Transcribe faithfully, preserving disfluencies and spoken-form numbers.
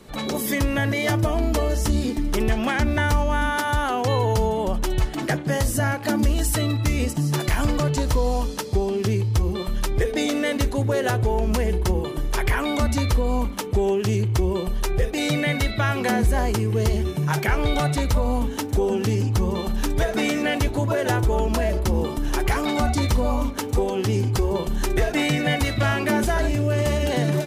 Ufina ni ya bongozi ine mwana wao ndapeza ka missing piece akangotiko koliko baby nendi kubwela komweko akangotiko koliko baby nendi panga zaiwe akangotiko koliko baby nendi kubwela komweko akangotiko koliko baby nendi panga zaiwe